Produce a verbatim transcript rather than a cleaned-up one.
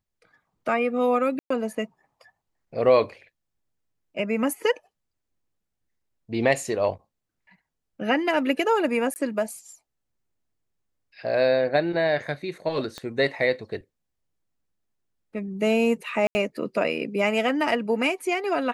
طيب هو راجل ولا ست؟ راجل. آه، بيمثل؟ بيمثل اه. غنى قبل كده ولا بيمثل بس؟ آه، غنى خفيف خالص في بداية حياته كده. في بداية حياته. طيب يعني غنى ألبومات يعني ولا